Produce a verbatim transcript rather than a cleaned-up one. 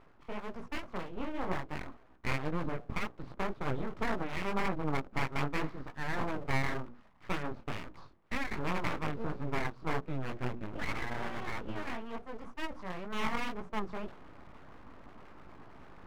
favorite dispensary. You knew that now. And it is a pop dispensary. You told me. I don't know anything about that. My base is Ireland down transplants. None of my base doesn't involve smoking or drinking. Yeah, you're right. It's a dispensary. My dispensary.